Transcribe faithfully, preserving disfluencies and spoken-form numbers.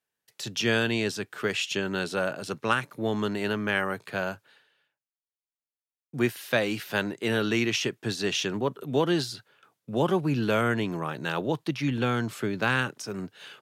to journey as a Christian, as a as a black woman in America with faith and in a leadership position? What what is what are we learning right now? What did you learn through that? And